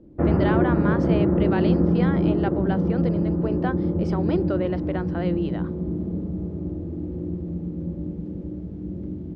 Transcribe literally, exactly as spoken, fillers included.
tendrá ahora más eh, prevalencia en la población, teniendo en cuenta ese aumento de la esperanza de vida.